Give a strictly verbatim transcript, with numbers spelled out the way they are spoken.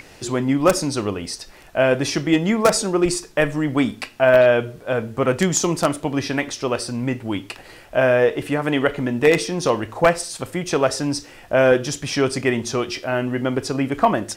is when new lessons are released. Uh, there should be a new lesson released every week, uh, uh, but I do sometimes publish an extra lesson midweek. Uh, if you have any recommendations or requests for future lessons, uh, just be sure to get in touch and remember to leave a comment.